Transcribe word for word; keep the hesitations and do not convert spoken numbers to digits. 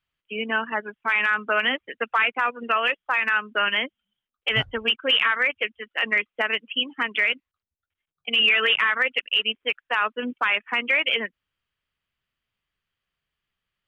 do you know has a sign-on bonus. It's a five thousand dollars sign-on bonus, and it's a weekly average of just under seventeen hundred dollars and a yearly average of eighty-six thousand five hundred dollars, and it's